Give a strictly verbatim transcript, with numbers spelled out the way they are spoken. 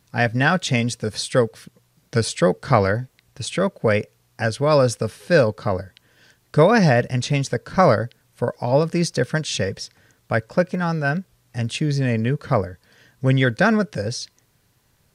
I have now changed the stroke, the stroke color, the stroke weight, as well as the fill color. Go ahead and change the color for all of these different shapes by clicking on them and choosing a new color. When you're done with this,